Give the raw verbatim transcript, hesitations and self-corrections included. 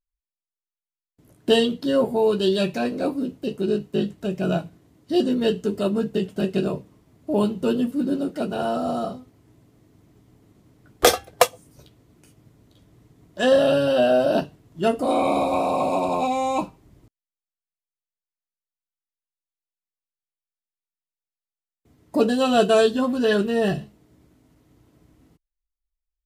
天気予報で夜間が降ってくるって言ったからヘルメットかぶってきたけど、本当に降るのかな。えー、横ー。これなら大丈夫だよね。